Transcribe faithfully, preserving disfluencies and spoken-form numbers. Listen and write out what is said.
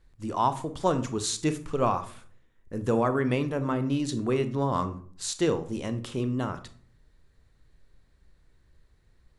The awful plunge was stiff put off, and though I remained on my knees and waited long, still the end came not.